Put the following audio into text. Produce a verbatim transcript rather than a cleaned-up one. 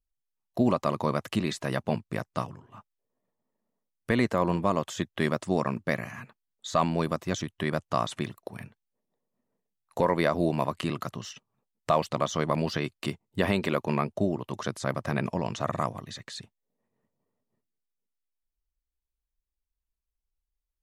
Kuulat alkoivat kilistä ja pomppia taululla. Pelitaulun valot syttyivät vuoron perään, sammuivat ja syttyivät taas vilkkuen. Korvia huumava kilkatus, taustalla soiva musiikki ja henkilökunnan kuulutukset saivat hänen olonsa rauhalliseksi.